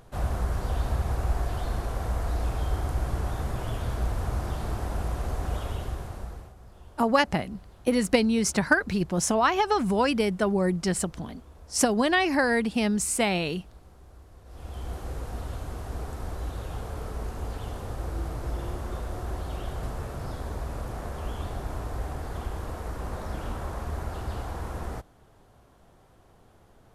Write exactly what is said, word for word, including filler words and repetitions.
A weapon. It has been used to hurt people, so I have avoided the word discipline. So when I heard him say,